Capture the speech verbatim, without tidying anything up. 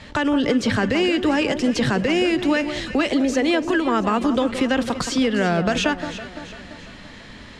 قانون الانتخابات وهيئة الانتخابات والميزانية كله مع بعضه، دونك في ظرف قصير برشا